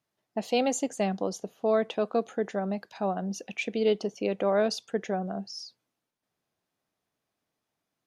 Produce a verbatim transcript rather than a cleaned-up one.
A famous example is the four tocoprodromic poems attributed to Theodoros Prodromos.